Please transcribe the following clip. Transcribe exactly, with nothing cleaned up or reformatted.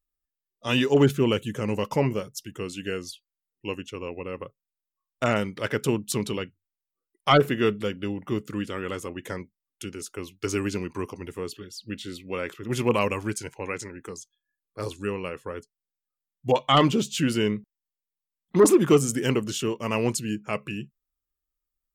And you always feel like you can overcome that because you guys love each other or whatever. And like I told someone to like, I figured like they would go through it and realize that we can't do this because there's a reason we broke up in the first place, which is what I expected, which is what I would have written if I was writing it because that's real life, right? But I'm just choosing, mostly because it's the end of the show and I want to be happy.